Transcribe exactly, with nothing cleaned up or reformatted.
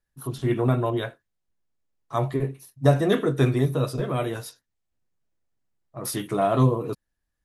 conseguir una novia. Aunque ya tiene pretendientes, ¿eh? Varias. Así, claro.